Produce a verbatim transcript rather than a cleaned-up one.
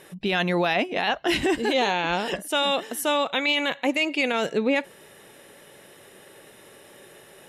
be on your way. Yeah. yeah. So, so, I mean, I think, you know, we have